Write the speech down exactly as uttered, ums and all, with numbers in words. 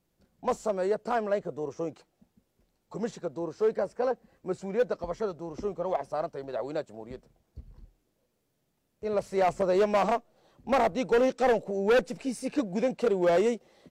ma sameeyo timeline-ka doorashooyinka komishinka doorashooyinkaas kale mas'uuliyadda qabashada doorashooyinkana waxay saaran tahay madaxweynaha jamhuuriyadda in la siyaasadeeyo maaha mar haddii golihii qaranku uu waajibkiisii ka gudan kari waayey